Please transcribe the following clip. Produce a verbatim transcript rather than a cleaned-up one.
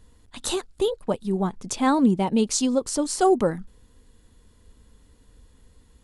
I can't think what you want to tell me that makes you look so sober.